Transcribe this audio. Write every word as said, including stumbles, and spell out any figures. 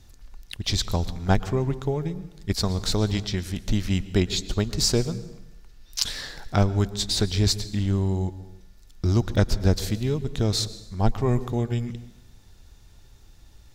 which is called Macro Recording. It's on Loxology T V page twenty-seven. I would suggest you look at that video because macro recording